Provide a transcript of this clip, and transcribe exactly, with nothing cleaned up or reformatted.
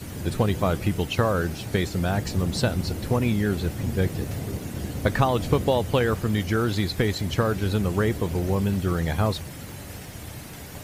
The twenty-five people charged face a maximum sentence of twenty years if convicted. A college football player from New Jersey is facing charges in the rape of a woman during a house